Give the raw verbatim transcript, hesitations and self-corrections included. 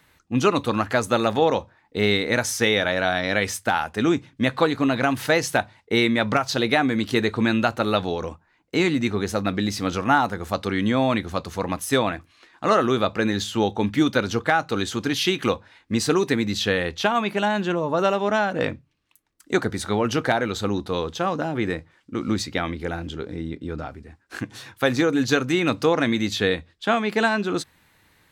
Un giorno torno a casa dal lavoro e era sera, era, era estate. Lui mi accoglie con una gran festa e mi abbraccia le gambe e mi chiede com'è andata al lavoro. E io gli dico che è stata una bellissima giornata, che ho fatto riunioni, che ho fatto formazione. Allora lui va a prendere il suo computer giocattolo, il suo triciclo, mi saluta e mi dice «Ciao Michelangelo, vado a lavorare». Io capisco che vuol giocare e lo saluto «Ciao Davide». Lui, lui si chiama Michelangelo e io, io Davide. Fa il giro del giardino, torna e mi dice «Ciao Michelangelo».